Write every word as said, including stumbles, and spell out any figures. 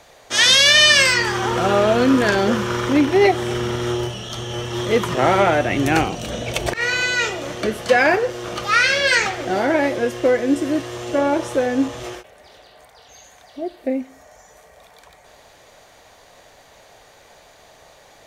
Oh no. Like this. It's hot, I know. It's done? Done. Alright, let's pour it into the sauce then. Okay.